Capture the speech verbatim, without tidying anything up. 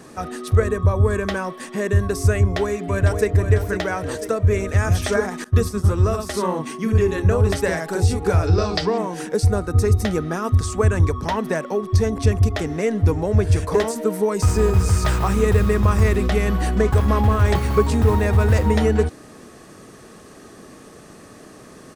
Spread it by word of mouth, heading the same way, but I take a different route. Stop being abstract, this is a love song. You didn't notice that, cause you got love wrong. It's not the taste in your mouth, the sweat on your palm, that old tension kicking in the moment you're calm. It's the voices, I hear them in my head again, make up my mind, but you don't ever let me in the